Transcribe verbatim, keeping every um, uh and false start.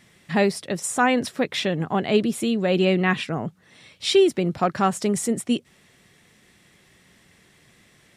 host of Science Friction on A B C Radio National. She's been podcasting since the